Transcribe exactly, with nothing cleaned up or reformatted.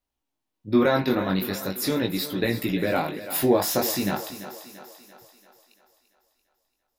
Durante una manifestazione di studenti liberali fu assassinato.